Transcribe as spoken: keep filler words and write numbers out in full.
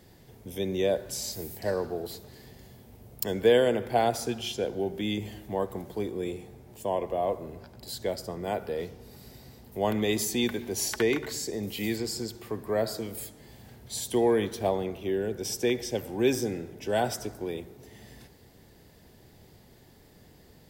vignettes and parables. And there in a passage that will be more completely thought about and discussed on that day, one may see that the stakes in Jesus' progressive storytelling here, the stakes have risen drastically.